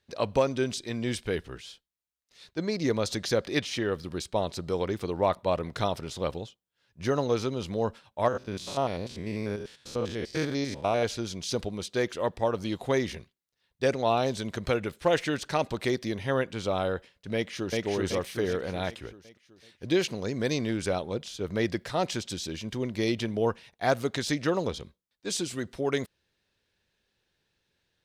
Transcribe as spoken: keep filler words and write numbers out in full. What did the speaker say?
Abundance in newspapers. The media must accept its share of the responsibility for the rock-bottom confidence levels. Journalism is more art than science, meaning that subjectivity, biases, and simple mistakes are part of the equation. Deadlines and competitive pressures complicate the inherent desire to make sure stories are fair and accurate. Additionally, many news outlets have made the conscious decision to engage in more advocacy journalism. This is reporting